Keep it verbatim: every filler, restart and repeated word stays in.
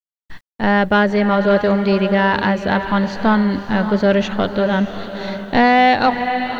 بعضی موضوعات عمده دیگه از افغانستان گزارش خواهد دادن.